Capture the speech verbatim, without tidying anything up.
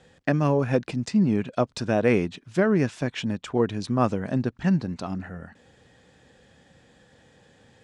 Mo had continued up to that age very affectionate toward his mother and dependent on her.